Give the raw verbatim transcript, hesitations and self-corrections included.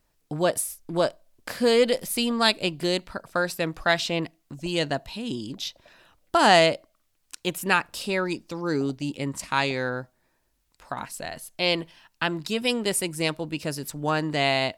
what's what could seem like a good per- first impression via the page, but it's not carried through the entire process. And I'm giving this example because it's one that